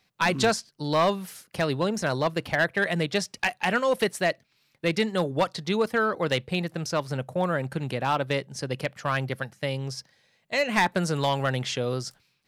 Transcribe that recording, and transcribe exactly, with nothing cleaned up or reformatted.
I just love Kelly Williams, and I love the character, and they just, I, I don't know if it's that they didn't know what to do with her, or they painted themselves in a corner and couldn't get out of it, and so they kept trying different things. And it happens in long-running shows.